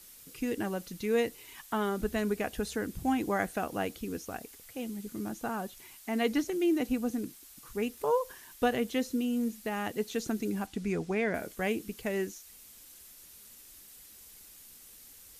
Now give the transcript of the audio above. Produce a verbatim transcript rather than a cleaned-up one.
cute and I loved to do it. Uh, but then we got to a certain point where I felt like he was like, okay, I'm ready for a massage. And it doesn't mean that he wasn't grateful, but it just means that it's just something you have to be aware of, right? Because